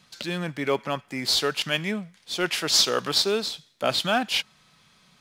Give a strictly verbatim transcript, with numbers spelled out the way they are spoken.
doing would be to open up the search menu, search for services, best match.